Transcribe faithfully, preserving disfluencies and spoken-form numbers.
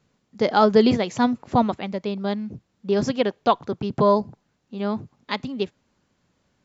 the elderly like some form of entertainment. They also get to talk to people, you know. I think they